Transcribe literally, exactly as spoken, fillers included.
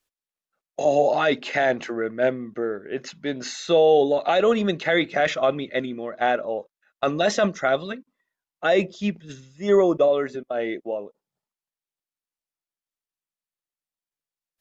Oh, I can't remember. It's been so long. I don't even carry cash on me anymore at all. Unless I'm traveling, I keep zero dollars in my wallet.